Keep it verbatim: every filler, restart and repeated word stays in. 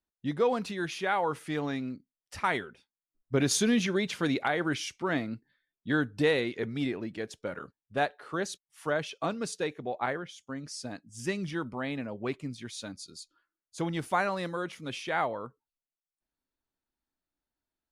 You go into your shower feeling tired, but as soon as you reach for the Irish Spring, your day immediately gets better. That crisp, fresh, unmistakable Irish Spring scent zings your brain and awakens your senses. So when you finally emerge from the shower,